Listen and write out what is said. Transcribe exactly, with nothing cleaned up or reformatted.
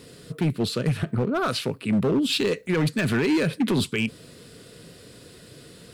People say that, go, oh, that's fucking bullshit. You know, he's never here. He doesn't speak